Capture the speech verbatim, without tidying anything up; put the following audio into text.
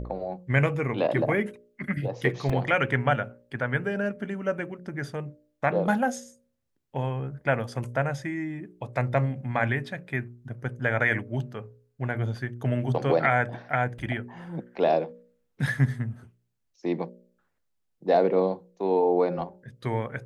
como Menos de Room, la, que la, puede, la que es como, excepción, claro, que es mala. Que también deben haber películas de culto que son tan claro. malas, o claro, son tan así, o están tan mal hechas que después le agarráis el gusto. Una cosa así, como un Son gusto buenas. ad- adquirido. Claro, sí, pues. Ya, pero estuvo bueno. Estuvo,